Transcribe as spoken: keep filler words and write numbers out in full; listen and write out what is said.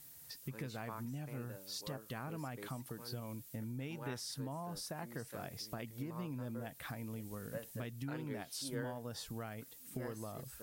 because I've never stepped out of my comfort zone and made this small sacrifice by giving them that kindly word, by doing that smallest right for love.